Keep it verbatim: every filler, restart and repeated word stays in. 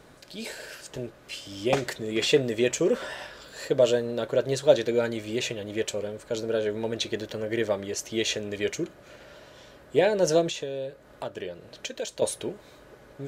W ten piękny jesienny wieczór, chyba że akurat nie słuchacie tego ani w jesień, ani wieczorem, w każdym razie w momencie, kiedy to nagrywam, jest jesienny wieczór. Ja nazywam się Adrian, czy też Tostu.